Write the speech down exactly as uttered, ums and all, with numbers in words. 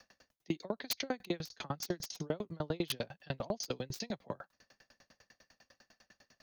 The orchestra gives concerts throughout Malaysia and also in Singapore.